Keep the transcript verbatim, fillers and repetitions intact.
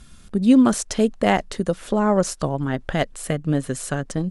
"But you must take that to the flower stall, my pet," said Missus Sutton.